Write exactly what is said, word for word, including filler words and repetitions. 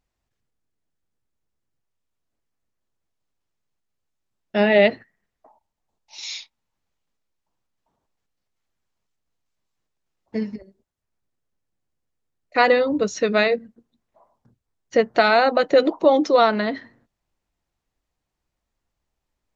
Ah, é? Uhum. Caramba, você vai. Você tá batendo ponto lá, né?